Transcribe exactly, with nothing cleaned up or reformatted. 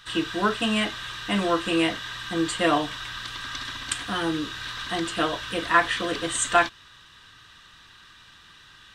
Keep working it and working it until um, until it actually is stuck.